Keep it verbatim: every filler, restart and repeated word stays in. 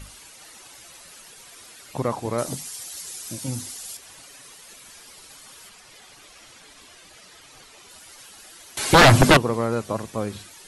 kura-kura. Mm-mm. Ya, betul, kura-kura ada tortoise.